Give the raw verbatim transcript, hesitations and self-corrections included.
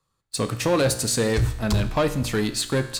So Control S to save, and then Python three script